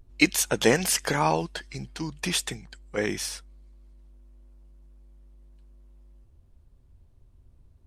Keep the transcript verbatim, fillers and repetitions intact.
It's a dense crowd in two distinct ways.